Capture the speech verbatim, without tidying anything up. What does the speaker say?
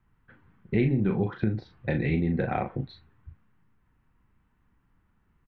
Eén in de ochtend en één in de avond.